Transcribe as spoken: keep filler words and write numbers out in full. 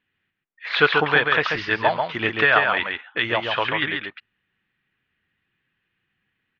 Il se trouvait précisément qu'il était armé, ayant sur lui l'épée.